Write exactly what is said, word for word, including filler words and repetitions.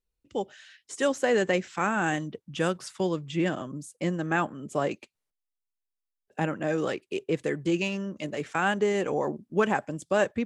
people still say that they find jugs full of gems in the mountains. Like, I don't know, like if they're digging and they find it or what happens, but people